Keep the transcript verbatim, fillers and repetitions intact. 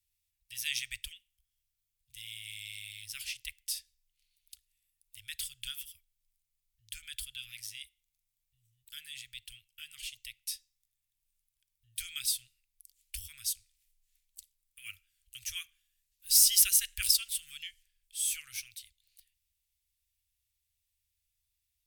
des A G béton, des architectes, des maîtres d'œuvre, deux maîtres d'œuvre exé, un A G béton, un architecte, deux maçons, trois maçons. Voilà. Donc tu vois, six à sept personnes sont venues sur le chantier.